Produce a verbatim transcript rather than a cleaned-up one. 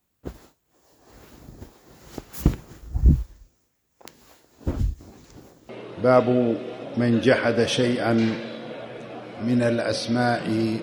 باب من جحد شيئا من الأسماء